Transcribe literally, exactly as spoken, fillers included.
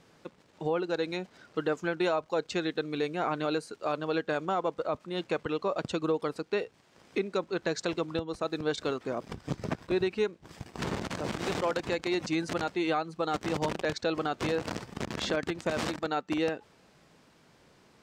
Hold करेंगे तो definitely आपको अच्छे रिटर्न मिलेंगे। आने वाले आने वाले टाइम में आप अप, अपनी कैपिटल को अच्छे ग्रो कर सकते हैं इन टेक्सटाइल कंपनियों के साथ इन्वेस्ट करके आप। तो ये देखिए कंपनी के प्रोडक्ट क्या क्या, ये जीन्स बनाती है, यार्न्स बनाती है, होम टेक्सटाइल बनाती है, शर्टिंग फैब्रिक बनाती है,